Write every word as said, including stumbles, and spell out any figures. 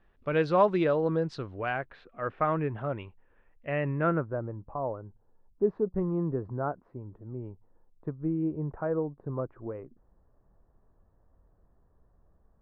But as all the elements of wax are found in honey, and none of them in pollen, this opinion does not seem to me to be entitled to much weight.